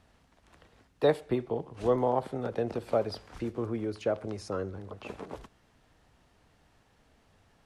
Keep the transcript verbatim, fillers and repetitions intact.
Deaf people were more often identified as people who use Japanese Sign Language.